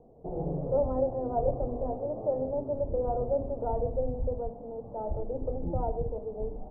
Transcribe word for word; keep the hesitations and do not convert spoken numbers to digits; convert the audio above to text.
तो हमारे घर वाले समझा के चलने के लिए तैयार हो गए, उनकी गाड़ी पे ईंटें बरसने स्टार्ट हो गई, पुलिस तो आगे चली गई।